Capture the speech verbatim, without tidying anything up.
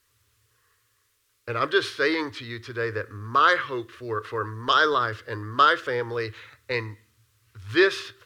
And I'm just saying to you today that my hope for, for my life and my family and this